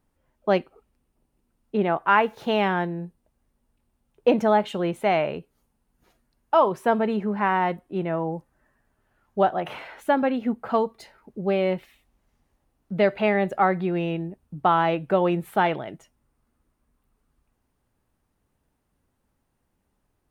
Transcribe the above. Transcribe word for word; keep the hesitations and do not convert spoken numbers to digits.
like, you know, I can intellectually say, oh, somebody who had, you know, what, like somebody who coped with their parents arguing by going silent.